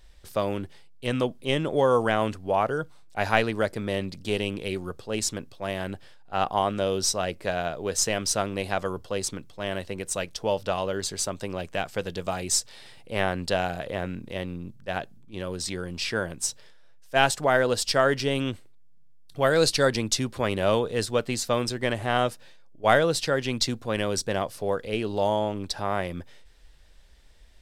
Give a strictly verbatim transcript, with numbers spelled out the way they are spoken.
phone in the in or around water, I highly recommend getting a replacement plan uh, on those. Like uh, with Samsung, they have a replacement plan. I think it's like twelve dollars or something like that for the device, and uh, and and that you know is your insurance. Fast wireless charging, wireless charging two point oh is what these phones are going to have. Wireless charging two point oh has been out for a long time.